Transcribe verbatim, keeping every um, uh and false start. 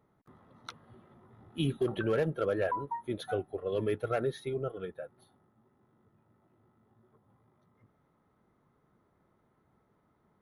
I hi continuarem treballant fins que el corredor mediterrani sigui una realitat.